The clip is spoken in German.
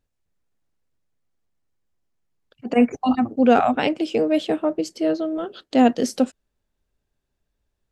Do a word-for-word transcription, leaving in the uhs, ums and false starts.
Hat dein kleiner Bruder auch eigentlich irgendwelche Hobbys, die er so macht? Der hat ist doch